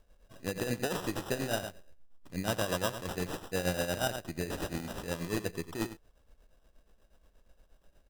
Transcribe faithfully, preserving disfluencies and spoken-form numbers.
ja see on tõesti selle nädala vastasest rääkides, siis üritati